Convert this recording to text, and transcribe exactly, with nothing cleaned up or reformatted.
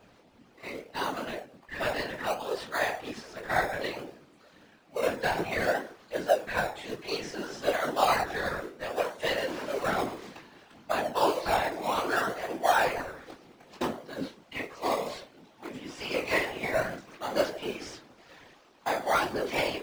Now I'm going to cut in a couple of scrap pieces of carpeting. What I've done here is I've cut two pieces that are larger that would fit into the room, but both sides longer and wider. Let's get close. If you see again here on this piece, I've run the tape